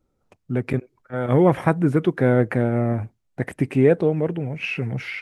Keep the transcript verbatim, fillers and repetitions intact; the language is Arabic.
لكن آه، هو في حد ذاته ك ك تكتيكيات هو برضه مش مش